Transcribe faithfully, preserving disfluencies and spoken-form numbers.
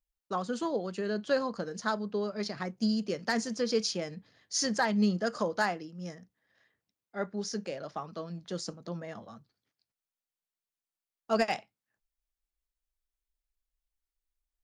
老实说，我觉得最后可能差不多，而且还低一点，但是这些钱是在你的口袋里面，而不是给了房东你就什么都没有了。 OK。